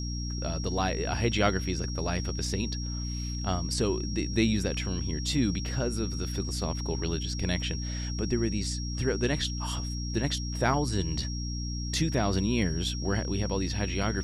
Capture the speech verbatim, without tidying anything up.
uh, the li- a hagiography is like the life of a saint. Um, so they, they use that term here too because of the philosophical religious connection. But there were these throughout the next oh, the next thousand, two thousand years where we have all these hagiographies.